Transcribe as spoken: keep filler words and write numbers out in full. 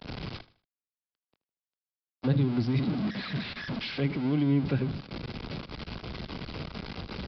ماني ولوزين مش فاكر بيقول مين. طيب